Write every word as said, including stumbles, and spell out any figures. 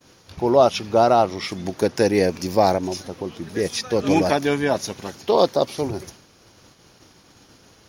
Cu luat și garajul și bucătărie de vară, am avut acolo pe beci, tot. Munca de o viață, practic. Tot, absolut.